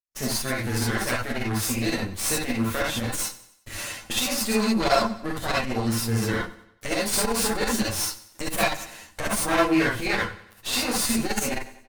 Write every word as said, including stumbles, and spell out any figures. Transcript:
Since three visitors after they were seated and sipping refreshments. She's doing well, replied the oldest visitor, and so is her business. In fact, that's why we are here. She was too busy